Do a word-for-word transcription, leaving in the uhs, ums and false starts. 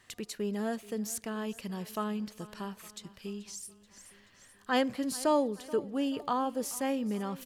Between earth and sky can I find the path to peace. I am consoled that we are the same in our